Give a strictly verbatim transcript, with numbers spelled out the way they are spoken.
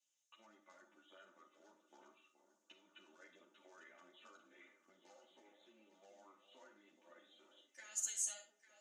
twenty-five percent of its workforce due to regulatory uncertainty. We've also seen lower soybean prices. Grassley said